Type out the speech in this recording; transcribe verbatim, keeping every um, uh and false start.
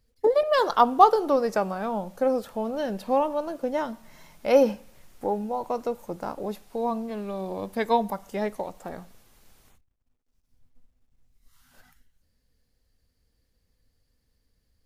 틀리면 안 받은 돈이잖아요. 그래서 저는 저라면은 그냥 에이 못 먹어도 고다 오십 퍼센트 확률로 백 원 받기 할 것 같아요.